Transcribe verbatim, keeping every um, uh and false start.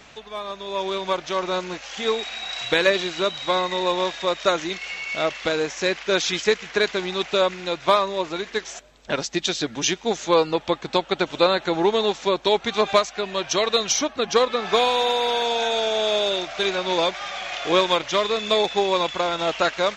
два на нула Уилмър Джордан Хил бележи за два на нула в тази шейсет и трета минута. два на нула за Литекс. Разтича се Божиков, но пък топката е подадена към Руменов. Той опитва пас към Джордан. Шут на Джордан. Гол! три на нула. Уилмър Джордан. Много хубава направена атака.